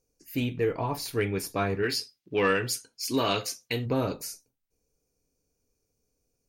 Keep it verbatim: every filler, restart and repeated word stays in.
feed their offspring with spiders, worms, slugs, and bugs.